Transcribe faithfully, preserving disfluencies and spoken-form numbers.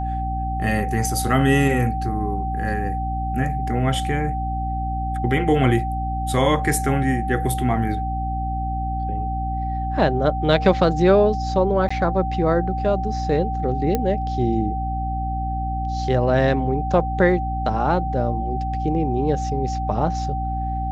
É, tem estacionamento, é, né? Então acho que é, ficou bem bom ali. Só questão de, de acostumar mesmo. Sim. É, na, na que eu fazia eu só não achava pior do que a do centro ali, né? Que, que ela é muito apertada, muito pequenininha assim o espaço.